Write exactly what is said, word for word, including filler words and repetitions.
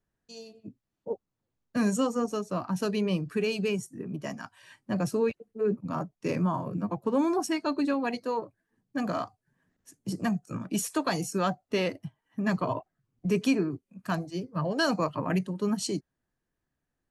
をうん、そうそうそうそう、遊びメイン、プレイベースみたいな、なんかそういうのがあって、まあ、なんか子供の性格上割と、なんか、なんかその椅子とかに座って、なんか、できる感じ。まあ、女の子だから割とおとなしい